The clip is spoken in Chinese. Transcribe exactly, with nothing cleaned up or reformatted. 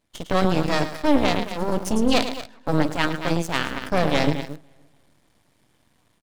十多年的客人服务经验，我们将分享客人